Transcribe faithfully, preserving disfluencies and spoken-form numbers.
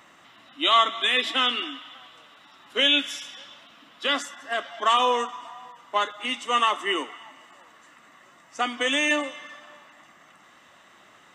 Your nation feels just as proud for each one of you. Some believe